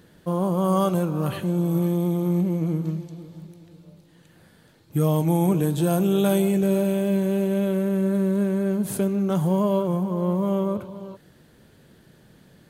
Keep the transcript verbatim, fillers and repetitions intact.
الرحیم یا مولج اللیل فی النهار